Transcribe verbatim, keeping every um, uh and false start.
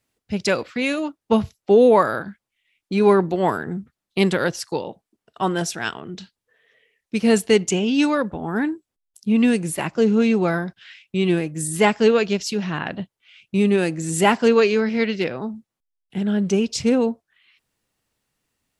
picked out for you before you were born into Earth School on this round. Because the day you were born, you knew exactly who you were. You knew exactly what gifts you had. You knew exactly what you were here to do. And on day two,